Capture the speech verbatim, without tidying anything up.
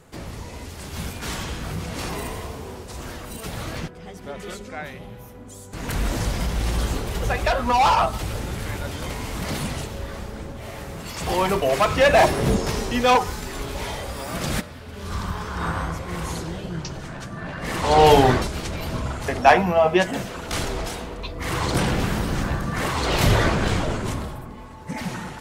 Đã sớm cày. Sao cắt được nó? Ôi nó bổ phát chết này. Đi đâu? Ồ, đừng đánh nó biết.